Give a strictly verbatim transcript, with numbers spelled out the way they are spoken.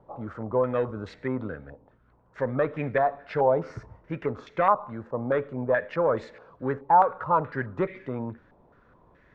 you from going over the speed limit, from making that choice. He can stop you from making that choice without contradicting